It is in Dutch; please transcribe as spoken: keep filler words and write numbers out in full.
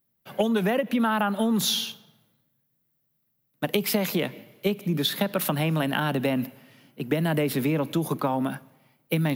Onderwerp je maar aan ons. Maar ik zeg je, ik die de schepper van hemel en aarde ben, ik ben naar deze wereld toegekomen in mijn